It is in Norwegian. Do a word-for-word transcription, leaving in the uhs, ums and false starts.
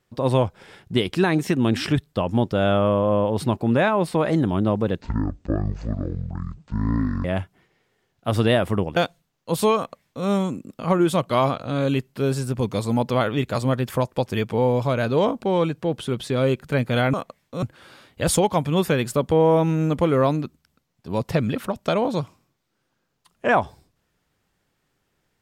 Altså, det er ikke lenge siden man sluttet på en måte å, å snakke om det, og så ender man da bare tre poeng foran Brady. Altså, det er for dårlig. Ja, og så uh, har du snakket uh, litt uh, siste podcast om at det virket som vært litt flatt batteri på Hareide også, på, litt på oppsløpssiden i trenerkarrieren. Uh, jeg så kampen mot Fredrikstad på, um, på lørdagen. Det var temmelig flatt der også, altså. Ja.